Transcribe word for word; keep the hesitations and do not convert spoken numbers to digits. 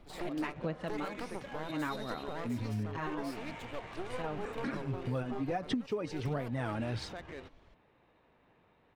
connect with them in our world. Mm-hmm. Um, so, well, you got two choices right now, and that's